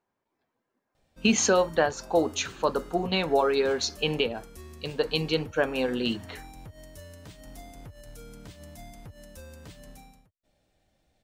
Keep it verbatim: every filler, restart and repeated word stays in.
He served as coach for the Pune Warriors India in the Indian Premier League.